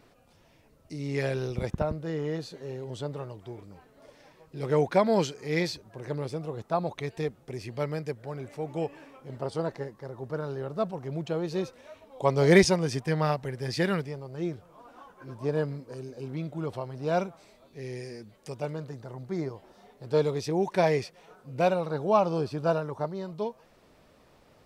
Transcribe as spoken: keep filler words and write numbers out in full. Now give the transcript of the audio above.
y el restante es eh, un centro nocturno. Lo que buscamos es, por ejemplo, en el centro que estamos, que este principalmente pone el foco en personas que, que recuperan la libertad, porque muchas veces cuando egresan del sistema penitenciario no tienen dónde ir y tienen el, el vínculo familiar eh, totalmente interrumpido. Entonces lo que se busca es dar el resguardo, es decir, dar alojamiento,